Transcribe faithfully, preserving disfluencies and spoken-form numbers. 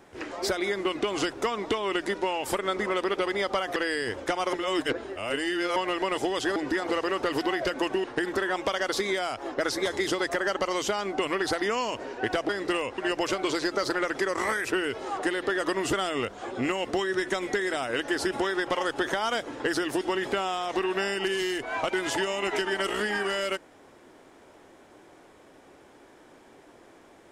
Saliendo entonces con todo el equipo Fernandino, la pelota venía para Cre. Camarón, arriba de Mono, el Mono jugó hacia punteando la pelota, el futbolista Couture, entregan para García. García quiso descargar para Dos Santos, no le salió, está dentro, Julio apoyándose si estás en el arquero Reyes, que le pega con un central. No puede Cantera, el que sí puede para despejar es el futbolista Brunelli. Atención que viene River.